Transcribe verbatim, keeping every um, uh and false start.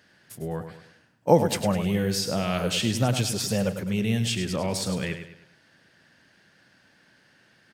for over twenty years. Uh, she's not just a stand-up comedian. She's also a